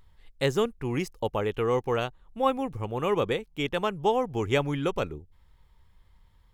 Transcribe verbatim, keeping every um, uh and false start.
এজন টুৰিষ্ট অপাৰেটৰৰ পৰা মই মোৰ ভ্ৰমণৰ বাবে কেইটামান বৰ বঢ়িয়া মূল্য পালোঁ